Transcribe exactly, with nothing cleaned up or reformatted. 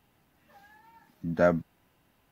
Dab